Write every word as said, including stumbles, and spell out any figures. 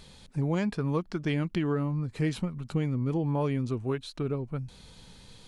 They went and looked at the empty room, the casement between the middle mullions of which stood open.